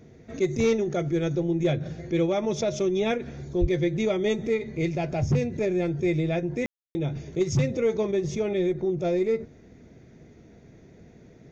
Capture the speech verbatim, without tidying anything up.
que tiene un campeonato mundial, pero vamos a soñar con que efectivamente el data center de Antel, el Antel, el centro de convenciones de Punta del Este,